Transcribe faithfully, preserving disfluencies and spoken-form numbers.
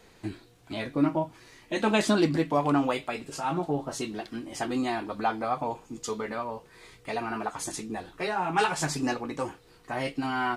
Aircon ako. Ito guys, no, libre po ako ng wifi dito sa amo ko kasi sabi niya, mag-vlog daw ako, YouTuber daw ako. Kailangan na malakas na signal. Kaya malakas na signal ko dito. Kahit na